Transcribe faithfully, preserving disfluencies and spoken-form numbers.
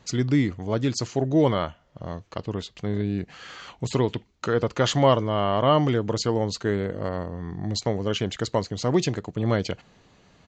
следы владельца фургона, который, собственно, и устроил этот кошмар на Рамбле барселонской. Мы снова возвращаемся к испанским событиям, как вы понимаете.